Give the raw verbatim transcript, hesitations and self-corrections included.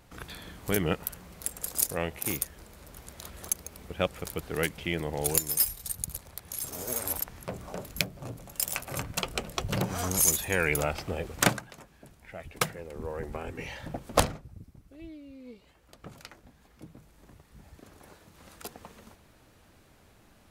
Wait a minute. Wrong key. Would help if I put the right key in the hole, wouldn't it? That was Harry last night with that tractor trailer roaring by me. Whee!